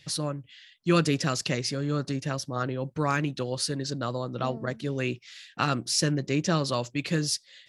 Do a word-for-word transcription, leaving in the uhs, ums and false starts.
on Your Details Casey or Your Details Marnie, or Bryony Dawson is another one that I'll mm. regularly um, send the details of, because